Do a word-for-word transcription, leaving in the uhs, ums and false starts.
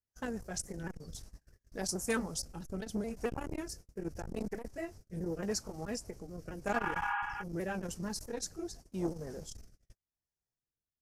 deja de fascinarnos. La asociamos a zonas mediterráneas, pero también crece en lugares como este, como Cantabria, con veranos más frescos y húmedos.